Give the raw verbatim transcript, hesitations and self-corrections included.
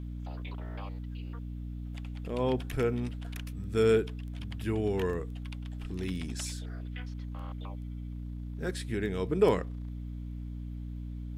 Open the door, please. Executing open door.